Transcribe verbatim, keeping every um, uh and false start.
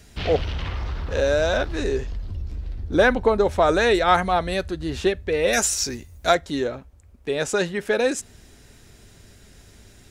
Oh, é, vi. Lembra quando eu falei armamento de G P S? Aqui, ó. Tem essas diferenças.